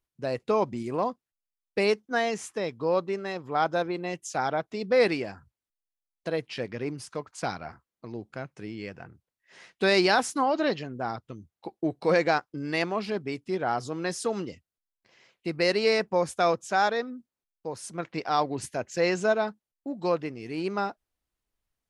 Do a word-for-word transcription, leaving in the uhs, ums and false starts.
da je to bilo petnaeste godine vladavine cara Tiberija, trećeg rimskog cara, Luka tri jedan. To je jasno određen datum u kojega ne može biti razumne sumnje. Tiberije je postao carem po smrti Augusta Cezara u godini Rima